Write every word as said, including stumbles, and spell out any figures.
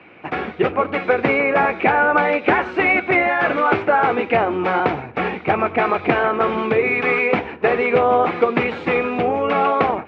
Yo por ti perdí la calma y casi pierdo hasta mi cama. Cama, cama, cama, baby, te digo con disimulo.